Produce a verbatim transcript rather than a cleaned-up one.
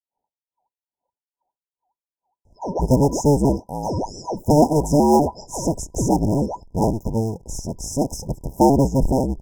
Academic season on four eight zero, six seven eight, nine three six six if the phone is your friend.